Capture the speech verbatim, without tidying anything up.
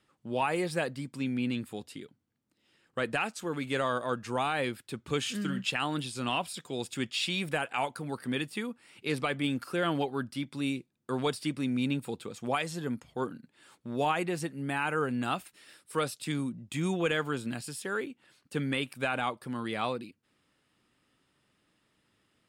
Why is that deeply meaningful to you? Right? That's where we get our, our drive to push mm-hmm. through challenges and obstacles to achieve that outcome we're committed to, is by being clear on what we're deeply or what's deeply meaningful to us. Why is it important? Why does it matter enough for us to do whatever is necessary to make that outcome a reality?